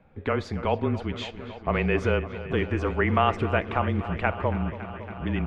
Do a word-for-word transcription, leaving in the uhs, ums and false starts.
Ghosts and Goblins, which, I mean, there's a there's a remaster of that coming from Capcom within